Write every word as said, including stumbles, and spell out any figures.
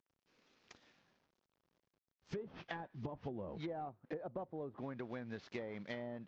Fish at Buffalo. Yeah, Buffalo's going to win this game, and